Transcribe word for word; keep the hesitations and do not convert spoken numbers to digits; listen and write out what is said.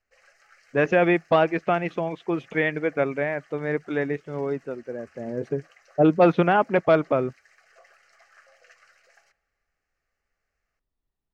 जैसे अभी पाकिस्तानी सॉन्ग्स कुछ ट्रेंड पे चल रहे हैं, तो मेरे प्लेलिस्ट में वही चलते रहते हैं। जैसे पल पल सुना है आपने? पल पल।